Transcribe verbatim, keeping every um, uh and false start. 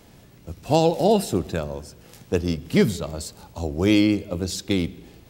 But Paul also tells that he gives us a way of escape